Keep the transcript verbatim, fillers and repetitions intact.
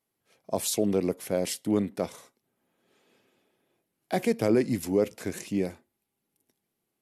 Afsonderlik vers twintig. Ek het hulle u woord gegee.